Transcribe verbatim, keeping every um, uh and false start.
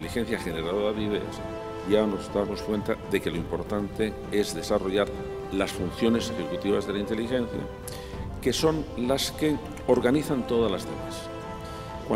La inteligencia generadora de ideas ya nos damos cuenta de que lo importante es desarrollar las funciones ejecutivas de la inteligencia, que son las que organizan todas las demás.